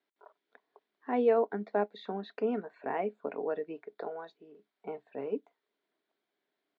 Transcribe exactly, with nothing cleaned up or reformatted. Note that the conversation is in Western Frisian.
Ha jo in twapersoans keamer frij foar oare wike tongersdei en freed?